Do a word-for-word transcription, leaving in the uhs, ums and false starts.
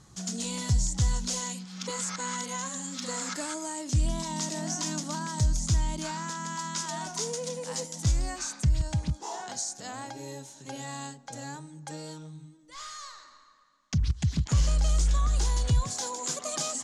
Не оставляй беспорядок, в голове разрывают снаряды, а ты остыл, оставив рядом дым.